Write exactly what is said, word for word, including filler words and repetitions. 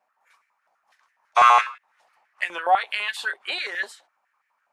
And the right answer is